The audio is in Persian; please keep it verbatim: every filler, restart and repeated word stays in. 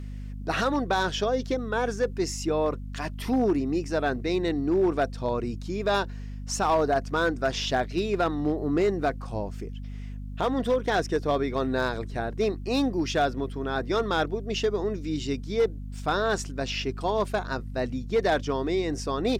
و همون بخش هایی که مرز بسیار قطوری میگذارن بین نور و تاریکی و سعادتمند و شقی و مؤمن و کافر. همونطور که از کتابیگان نقل کردیم، این گوشه از متون ادیان مربوط میشه به اون ویژگی فصل و شکاف اولیه در جامعه انسانی